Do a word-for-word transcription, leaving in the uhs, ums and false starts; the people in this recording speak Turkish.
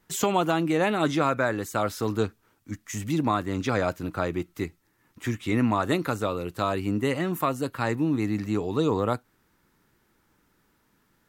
Soma'dan gelen acı haberle sarsıldı. üç yüz bir madenci hayatını kaybetti. Türkiye'nin maden kazaları tarihinde en fazla kaybın verildiği olay olarak